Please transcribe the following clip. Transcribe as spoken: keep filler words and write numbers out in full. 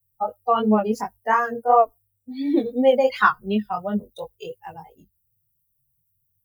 ตอนบริษัทจ้างก็ไม่ได้ถามนี่ค่ะว่าหนูจบเอกอะไร